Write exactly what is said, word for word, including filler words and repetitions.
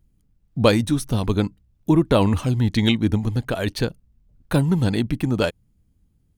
ബൈജൂസ് സ്ഥാപകൻ ഒരു ടൗൺഹാൾ മീറ്റിംഗിൽ വിതുമ്പുന്ന കാഴ്ച കണ്ണ് നനയിപ്പിക്കുന്നതാ.